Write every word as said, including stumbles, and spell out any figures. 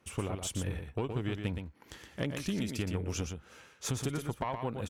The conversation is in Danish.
prolaps med rødpåvirkning er en klinisk diagnose, som stilles på baggrund af